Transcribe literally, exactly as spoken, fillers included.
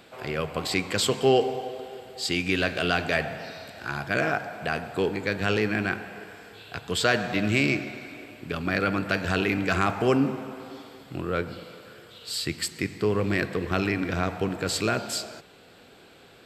Ayaw pag sig kasuko, sige lag-alagad. Ah, kada dagko gikaghalin ana. Ako sad dinhi gamay ra man taghalin gahapon. Murag sixty-two ra may atong halin gahapon ka slots.